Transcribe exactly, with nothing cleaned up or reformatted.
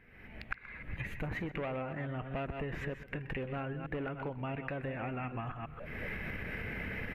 Está situada en la parte septentrional de la comarca de Alhama.